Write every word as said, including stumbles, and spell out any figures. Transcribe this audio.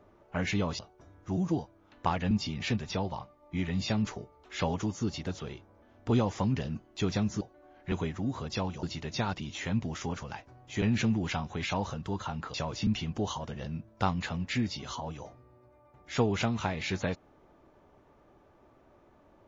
而是要想如若把人谨慎的交往，与人相处，守住自己的嘴，不要逢人就将自人会如何交友自己的家底全部说出来，人生路上会少很多坎坷。小心品不好的人当成知己好友，受伤害是在